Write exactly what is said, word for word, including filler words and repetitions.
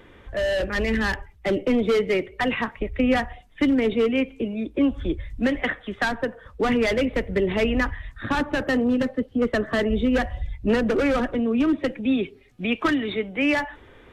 معناها الإنجازات الحقيقية في المجالات اللي أنت من اختصاصك، وهي ليست بالهينة، خاصة ملف السياسة الخارجية ندعوه أنه يمسك به بكل جدية.